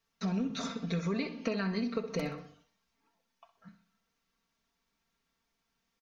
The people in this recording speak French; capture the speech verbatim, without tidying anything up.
En outre, de voler tel un hélicoptère.